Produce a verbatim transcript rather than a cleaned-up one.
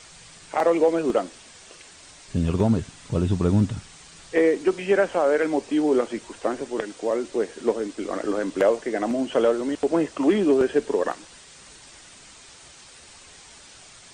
Harold Gómez Durán. Señor Gómez, ¿cuál es su pregunta? Eh, yo quisiera saber el motivo y las circunstancias por el cual pues los, emple los empleados que ganamos un salario mínimo somos excluidos de ese programa.